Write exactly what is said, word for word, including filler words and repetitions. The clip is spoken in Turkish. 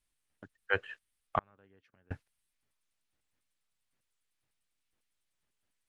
Evet. Ana da geçmedi.